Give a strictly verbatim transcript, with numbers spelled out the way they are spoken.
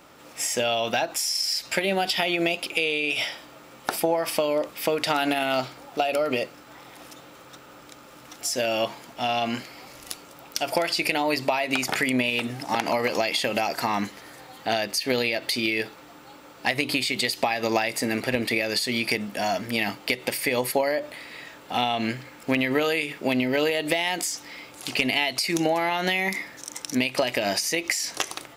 So that's pretty much how you make a four pho photon uh, light orbit. So um, of course you can always buy these pre-made on orbit light show dot com. Uh, it's really up to you. I think you should just buy the lights and then put them together so you could um, you know, get the feel for it. Um, when you're really when you're really advanced, you can add two more on there, make like a six.